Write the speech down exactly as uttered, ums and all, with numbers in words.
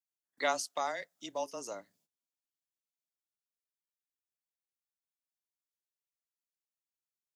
Gaspar e Baltazar.